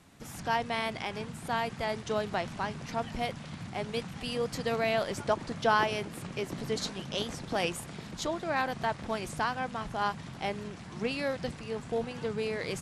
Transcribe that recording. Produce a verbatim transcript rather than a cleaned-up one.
Skyman, and inside then joined by Flying Trumpet, and midfield to the rail is Doctor Giants is positioning eighth place. Shoulder out at that point is Sagar Matha, and rear of the field, forming the rear is